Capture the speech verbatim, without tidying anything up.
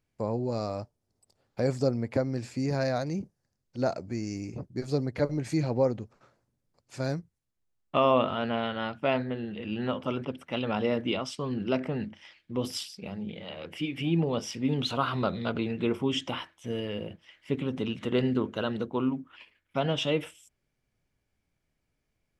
فهو هيفضل مكمل فيها يعني. لا بي... بيفضل مكمل فيها برضو. فاهم. اه، انا انا فاهم ال- النقطه اللي انت بتتكلم عليها دي اصلا. لكن بص يعني، آه، في في ممثلين بصراحه ما, ما بينجرفوش تحت آه، فكره الترند والكلام ده كله. فانا شايف